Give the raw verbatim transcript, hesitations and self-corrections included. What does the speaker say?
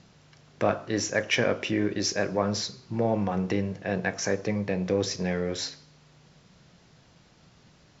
but its actual appeal is at once more mundane and exciting than those scenarios.